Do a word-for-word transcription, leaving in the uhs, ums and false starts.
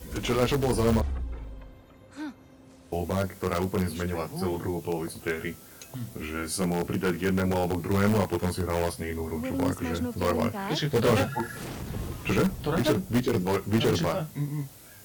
Čo na čo bolo zaujímavé? Voľba, ktorá úplne zmenila celú druhú polovicu tej hry. Že sa mohol pridať k jednému alebo k druhému a potom si hral vlastne inú hru, čo bolo akože zaujímavé. Čože? Witcher dva.